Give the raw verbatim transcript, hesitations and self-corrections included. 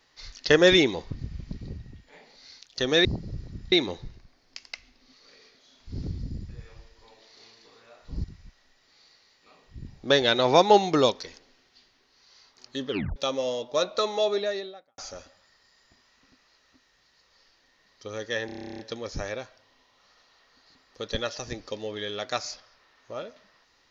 ¿Qué medimos? ¿Qué medimos? Venga, nos vamos a un bloque. Y preguntamos, ¿cuántos móviles hay en la casa? Entonces, ¿qué gente muy exagerada? Pues tener hasta cinco móviles en la casa, ¿vale?